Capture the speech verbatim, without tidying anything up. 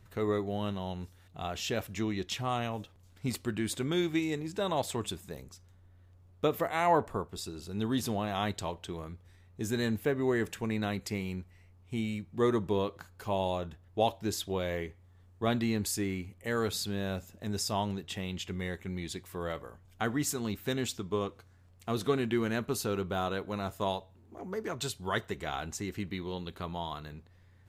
co-wrote one on uh, Chef Julia Child. He's produced a movie, and he's done all sorts of things. But for our purposes, and the reason why I talked to him, is that in February of twenty nineteen, he wrote a book called Walk This Way, Run D M C, Aerosmith, and the Song That Changed American Music Forever. I recently finished the book. I was going to do an episode about it when I thought, well, maybe I'll just write the guy and see if he'd be willing to come on. And